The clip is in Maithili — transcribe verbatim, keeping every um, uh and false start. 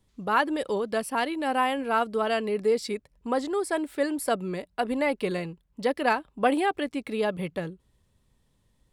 बादमे ओ दसारी नारायण राव द्वारा निर्देशित मजनू सन फिल्मसभमे अभिनय कयलनि जकरा बढ़िया प्रतिक्रिया भेटल।